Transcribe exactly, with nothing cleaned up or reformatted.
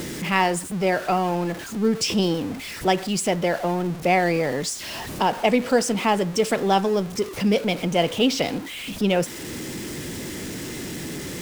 has their own routine, like you said, their own barriers. Uh, every person has a different level of de- commitment and dedication. You know,